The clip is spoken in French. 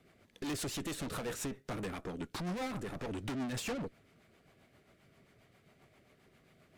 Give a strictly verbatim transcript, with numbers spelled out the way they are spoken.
les sociétés sont traversées par des rapports de pouvoir, des rapports de domination.